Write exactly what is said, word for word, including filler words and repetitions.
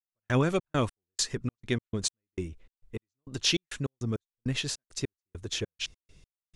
However powerful this hypnotic influence may be, it is not the chief nor the most pernicious activity of the Church.